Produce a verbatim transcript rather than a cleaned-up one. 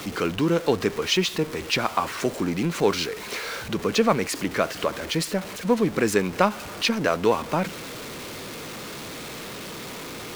căldură o depășește pe cea a focului din forje. După ce v-am explicat toate acestea, vă voi prezenta cea de-a doua parte